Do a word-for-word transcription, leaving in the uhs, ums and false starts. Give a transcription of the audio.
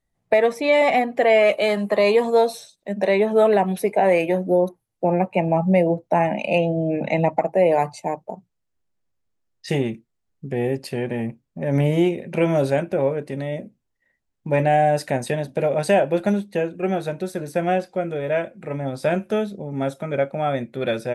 Pero sí, eh, entre, entre ellos dos, entre ellos dos, la música de ellos dos son las que más me gustan en, en la parte de bachata. Sí, ve, chévere. A mí, Romeo Santos, obvio, tiene buenas canciones, pero, o sea, vos cuando escuchás Romeo Santos, ¿te gusta más cuando era Romeo Santos o más cuando era como Aventura?